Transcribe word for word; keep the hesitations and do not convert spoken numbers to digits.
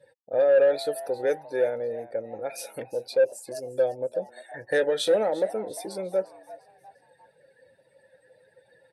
اه ريال شفته بجد، يعني كان من احسن ماتشات السيزون ده عامة. هي برشلونة عامة السيزون ده.